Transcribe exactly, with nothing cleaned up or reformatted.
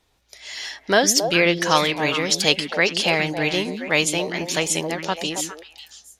Most bearded collie breeders take great care in breeding, raising, and placing their puppies.